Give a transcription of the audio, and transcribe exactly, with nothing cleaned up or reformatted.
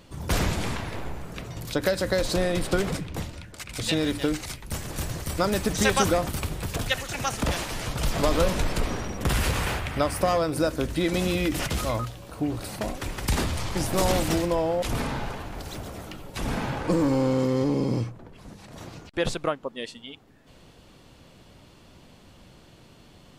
Czekaj, czekaj, jeszcze nie riftuj. Jeszcze nie riftuj. Na mnie typ pije czuga. Ja puszczę pasówkę. Uważaj. Nawstałem z lepy, piję mini... O, kurwa. Znowu, no. Uuu. Pierwszy broń podniesieni.